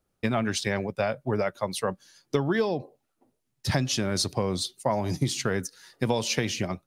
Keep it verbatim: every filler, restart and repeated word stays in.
and understand what that where that comes from. The real tension, I suppose, following these trades involves Chase Young.